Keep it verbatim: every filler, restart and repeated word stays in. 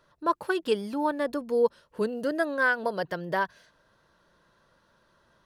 ꯃꯈꯣꯏꯒꯤ ꯂꯣꯟ ꯑꯗꯨꯕꯨ ꯍꯨꯟꯗꯨꯅ ꯉꯥꯡꯕ ꯃꯇꯝꯗ